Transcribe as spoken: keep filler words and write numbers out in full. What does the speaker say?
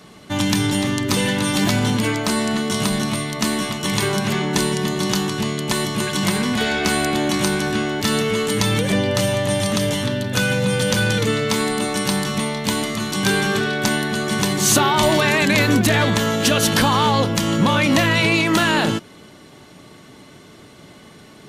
Just call my name.